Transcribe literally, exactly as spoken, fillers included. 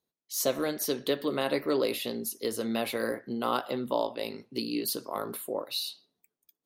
Severance of diplomatic relations is a measure not involving the use of armed force.